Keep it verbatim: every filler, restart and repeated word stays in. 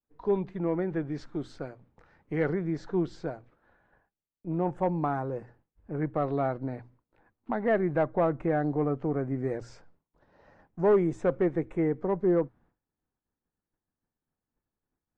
continuamente discussa e ridiscussa, non fa male riparlarne, magari da qualche angolatura diversa. Voi sapete che proprio